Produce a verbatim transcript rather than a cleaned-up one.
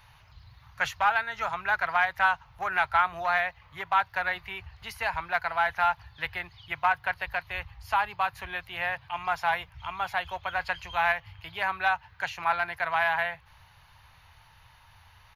कशपाला ने जो हमला करवाया था वो नाकाम हुआ है, ये बात कर रही थी जिससे हमला करवाया था। लेकिन ये बात करते करते सारी बात सुन लेती है अम्मा साई। अम्मा साई को पता चल चुका है कि ये हमला कशपाला ने करवाया है।